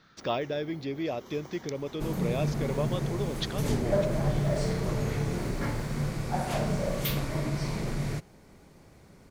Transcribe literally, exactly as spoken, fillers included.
Sky diving જેવી આત્યંતિક રમતોનો પ્રયાસ કરવામાં થોડો અચકાતો હોવો જોઈએ.